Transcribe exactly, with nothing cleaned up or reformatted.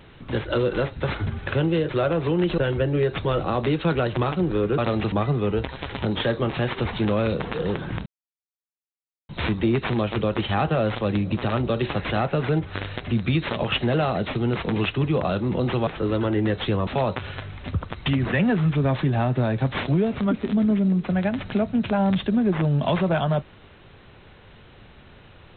Das, also das, das können wir jetzt leider so nicht sein. Wenn du jetzt mal A B Vergleich machen würdest, dann das machen würde, dann stellt man fest, dass die neue äh, C D zum Beispiel deutlich härter ist, weil die Gitarren deutlich verzerrter sind, die Beats auch schneller als zumindest unsere Studioalben und sowas. Also wenn man den jetzt hier mal fort. Die Sänger sind sogar viel härter. Ich habe früher zum Beispiel immer nur so mit so einer ganz glockenklaren Stimme gesungen, außer bei Anna.